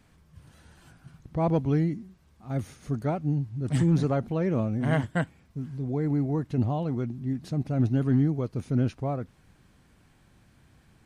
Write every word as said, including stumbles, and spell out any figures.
Probably I've forgotten the tunes that I played on. You know? the, the way we worked in Hollywood, you sometimes never knew what the finished product